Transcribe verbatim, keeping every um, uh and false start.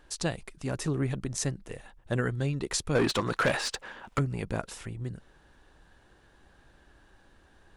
mistake. The artillery had been sent there, and it remained exposed on the crest only about three minutes.